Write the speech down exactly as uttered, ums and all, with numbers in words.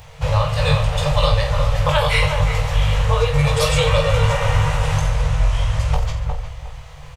나한테 내가 좀 차분하네. 어, 좀 올라가.